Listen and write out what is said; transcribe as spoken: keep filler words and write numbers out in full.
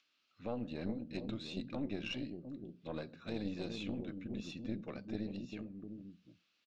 Van Diem est aussi engagé dans la réalisation de publicités pour la télévision.